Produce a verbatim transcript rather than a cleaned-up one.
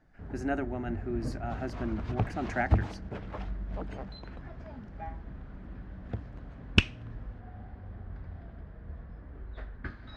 There's another woman whose uh, husband works on tractors.